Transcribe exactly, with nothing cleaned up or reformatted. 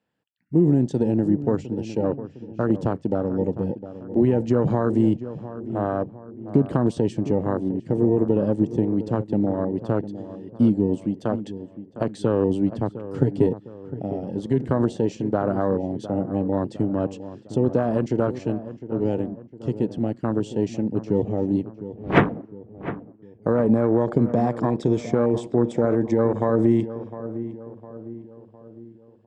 Moving into the interview portion of the show, I already talked about it a little bit. We have Joe Harvey. Uh, good conversation with Joe Harvey. We covered a little bit of everything. We talked M L R. We talked Eagles. We talked X Os. We talked cricket. Uh, it was a good conversation, about an hour long, so I don't ramble on too much. So with that introduction, we'll go ahead and kick it to my conversation with Joe Harvey. All right, now welcome back onto the show, sports writer Joe Harvey.